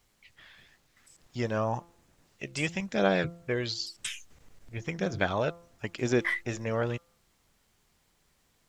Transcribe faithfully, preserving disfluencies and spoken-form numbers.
You know, do you think that I there's do you think that's valid? Like, is it is New Orleans